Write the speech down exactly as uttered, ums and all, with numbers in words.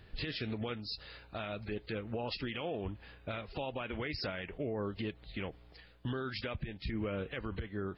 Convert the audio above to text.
the ones uh, that uh, Wall Street own, uh, fall by the wayside or get, you know, merged up into uh, ever bigger